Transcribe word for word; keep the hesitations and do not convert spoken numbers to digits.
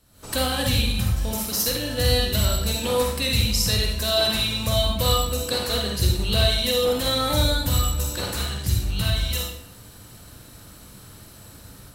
कारी ऑफिसर रे लाग नौकरी सरकारी, माँ बाप का कर्ज भुलाइयो ना।